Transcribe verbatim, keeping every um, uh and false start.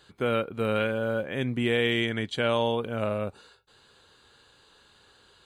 the the N B A, N H L, uh,